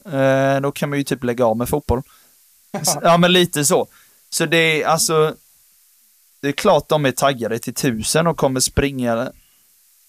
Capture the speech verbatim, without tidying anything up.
Eh, då kan man ju typ lägga av med fotboll. Ja, men lite så. Så det är alltså, det är klart de är taggade till tusen och kommer springa